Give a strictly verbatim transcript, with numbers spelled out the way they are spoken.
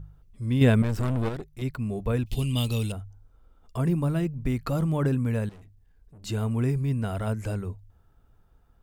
मी ॲमेझॉनवर एक mobile phone मागवला आणि मला एक बेकार मॉडेल मिळाले, ज्यामुळे मी नाराज झालो.